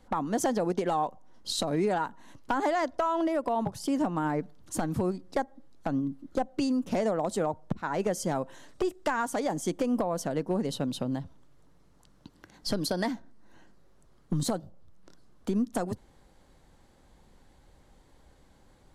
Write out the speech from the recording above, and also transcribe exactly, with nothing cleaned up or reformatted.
砰一聲就會跌落水噶啦。但係咧，當呢個牧師同埋神父一人一邊企喺度攞住落牌嘅時候，啲駕駛人士經過嘅時候，你估佢哋信唔信呢？信唔信呢？唔信。點就會